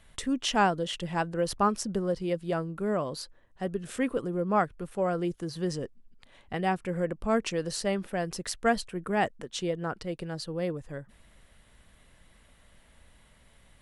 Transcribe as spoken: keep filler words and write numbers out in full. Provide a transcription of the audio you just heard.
too childish to have the responsibility of young girls, had been frequently remarked before Aletha's visit, and after her departure the same friends expressed regret that she had not taken us away with her.